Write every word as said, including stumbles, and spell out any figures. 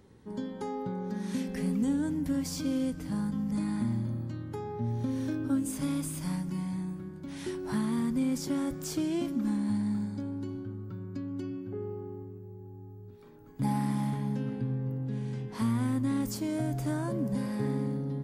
그 눈부시던 날 온 세상은 환해졌지만 날 안아주던 날